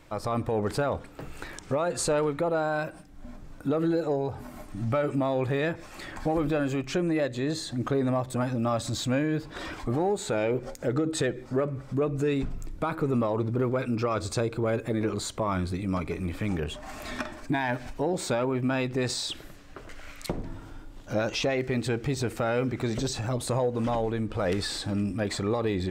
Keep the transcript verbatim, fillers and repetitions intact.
That's I'm Paul Bratell. Right, so we've got a lovely little boat mould here. What we've done is we've trimmed the edges and cleaned them off to make them nice and smooth. We've also, a good tip, rub, rub the back of the mould with a bit of wet and dry to take away any little spines that you might get in your fingers. Now, also we've made this uh, shape into a piece of foam because it just helps to hold the mould in place and makes it a lot easier.